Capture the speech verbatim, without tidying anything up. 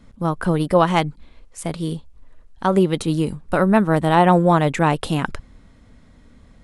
"Well, Cody, go ahead," said he. "I'll leave it to you, but remember that I don't want a dry camp."